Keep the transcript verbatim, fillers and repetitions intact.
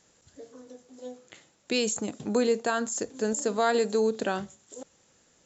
песня были танцы танцевали до утра